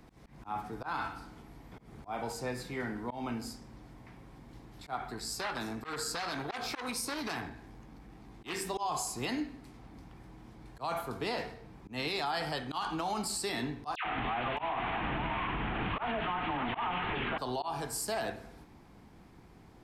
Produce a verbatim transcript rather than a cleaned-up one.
after that. The Bible says here in Romans chapter seven, in verse seven, what shall we say then? Is the law sin? God forbid. Nay, I had not known sin but by the law. I had not known lust, except the law had said,